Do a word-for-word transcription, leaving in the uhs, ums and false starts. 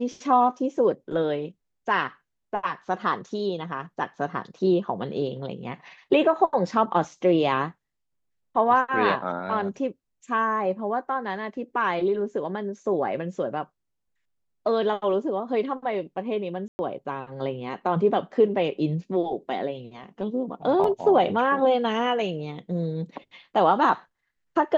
ที่ชอบที่สุดเลยจากจากสถานที่นะคะ จากสถานที่ของมันเองอะไรเงี้ยลี่ก็คงชอบออสเตรีย เพราะออว่าสเตรียอ่าตอนที่ใช่ เพราะว่าตอนนั้นนะที่ไปลี่รู้สึกว่ามันสวยมันสวยแบบ เออเรารู้สึกว่าเฮ้ยทำไมประเทศนี้มันสวยจังอะไรเงี้ยตอนที่แบบขึ้นไปอินสบรูกไปอะไรเงี้ยก็คือแบบเอออ๋อมันสวยอินสมากบุกเลยนะอะไรเงี้ยอืมแต่ว่าแบบถ้าเกิ